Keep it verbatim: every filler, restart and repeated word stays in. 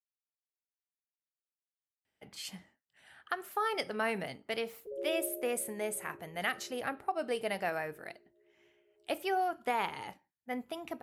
I'm fine at the moment, but if this, this, and this happen, then actually I'm probably going to go over it. If you're there, then think about